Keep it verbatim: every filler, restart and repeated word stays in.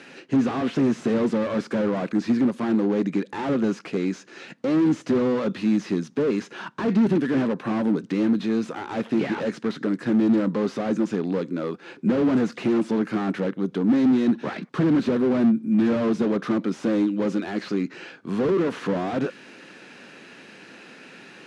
He's obviously, his sales are, are skyrocketing, so he's going to find a way to get out of this case and still appease his base. I do think they're going to have a problem with damages. I, I think yeah. the experts are going to come in there on both sides and say, look, no, no one has canceled a contract with Dominion. Right. Pretty much everyone knows that what Trump is saying wasn't actually voter fraud.